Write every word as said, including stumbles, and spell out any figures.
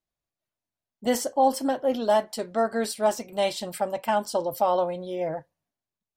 This ultimately led to Berger's resignation from the council the following year.